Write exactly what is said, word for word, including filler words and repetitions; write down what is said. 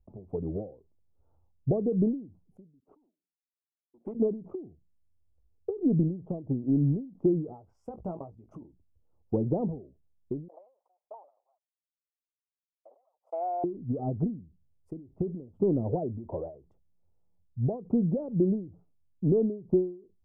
for the world. But they believe it be true. It may be true. If you believe something, it means that you accept them as the truth. For example, if you agree, say the statement so now why be correct. But to get belief, no means say